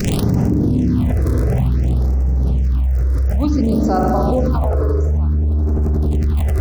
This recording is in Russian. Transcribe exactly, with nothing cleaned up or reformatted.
Гусеница от поборного колеса.